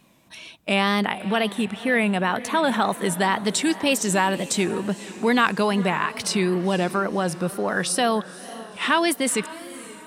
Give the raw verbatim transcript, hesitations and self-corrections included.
And I, what I keep hearing about telehealth is that the toothpaste is out of the tube. We're not going back to whatever it was before. So how is this